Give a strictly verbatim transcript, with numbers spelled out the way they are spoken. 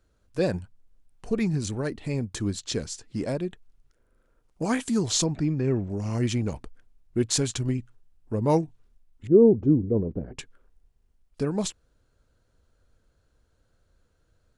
Then, putting his right hand to his chest, he added, "I feel something there rising up. It says to me, 'Rameau, you'll do none of that.' There must